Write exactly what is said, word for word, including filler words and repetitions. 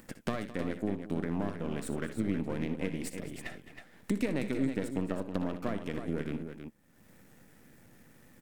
taiteen ja kulttuurin mahdollisuudet hyvinvoinnin edistäjinä? Kykeneekö yhteiskunta ottamaan kaiken hyödyn